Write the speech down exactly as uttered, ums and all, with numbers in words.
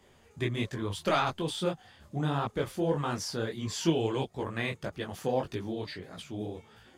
Demetrio Stratos, una performance in solo, cornetta, pianoforte, voce a suo